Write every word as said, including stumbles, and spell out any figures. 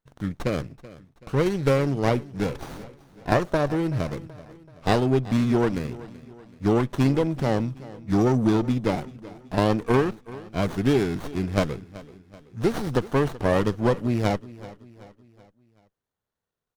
through ten, praying then like this. Our Father in heaven, hallowed be your name. Your kingdom come, your will be done, on earth as it is in heaven. This is the first part of what we have